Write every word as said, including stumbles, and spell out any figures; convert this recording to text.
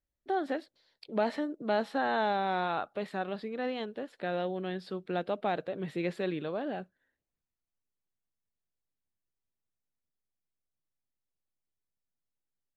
Entonces, vas a, vas a pesar los ingredientes, cada uno en su plato aparte. Me sigues el hilo, ¿verdad?